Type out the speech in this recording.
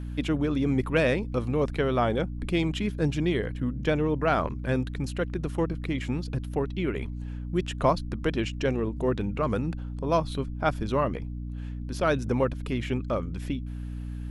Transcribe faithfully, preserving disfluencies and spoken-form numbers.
Major William McRae of North Carolina became chief engineer to General Brown and constructed the fortifications at Fort Erie, which cost the British General Gordon Drummond the loss of half his army, besides the mortification of defeat.